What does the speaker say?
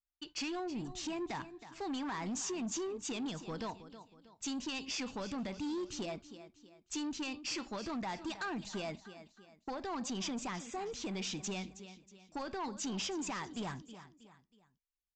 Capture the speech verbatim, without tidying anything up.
只有五天的富民丸现金减免活动。今天是活动的第一天，今天是活动的第二天，活动仅剩下三天的时间，活动仅剩下两。